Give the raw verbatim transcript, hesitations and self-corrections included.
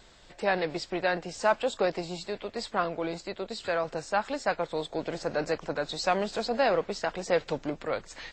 ერთიანების ბრიტანეთის საბჭოს, გოეთეს ინსტიტუტის, ფრანგული ინსტიტუტის, მწერალთა სახლის, საქართველოს კულტურისა და ძეგლთა დაცვის სამინისტროსა და ევროპის სახლის ერთობლივ პროექტს.